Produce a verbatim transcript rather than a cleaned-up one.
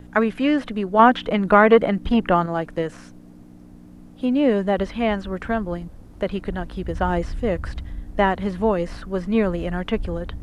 I refused to be watched and guarded and peeped on like this. He knew that his hands were trembling, that he could not keep his eyes fixed, that his voice was nearly inarticulate.